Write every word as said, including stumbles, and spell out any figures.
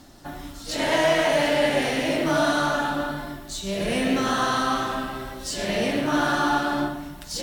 제마 제마 제마